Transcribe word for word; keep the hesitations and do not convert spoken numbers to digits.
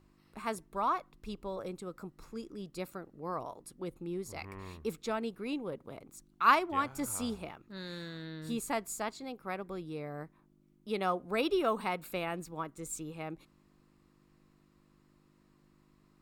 has brought people into a completely different world with music. Mm. If Johnny Greenwood wins, I want yeah. to see him. Mm. He's had such an incredible year. You know, Radiohead fans want to see him.